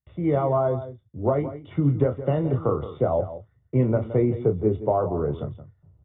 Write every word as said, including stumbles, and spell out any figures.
key allies' right to defend herself in the face of this barbarism.